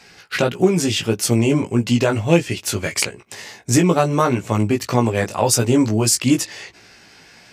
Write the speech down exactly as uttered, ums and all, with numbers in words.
statt unsichere zu nehmen und die dann häufig zu wechseln. Simran Mann von Bitkom rät außerdem, wo es geht,